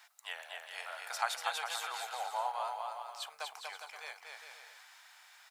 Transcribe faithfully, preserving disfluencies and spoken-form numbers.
예, 예, 예. 그 사십 년 전 기술로 보면 어마어마한 첨단 무기였는데